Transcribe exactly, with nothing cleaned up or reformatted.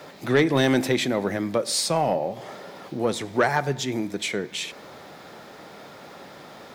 great lamentation over him, but Saul was ravaging the church.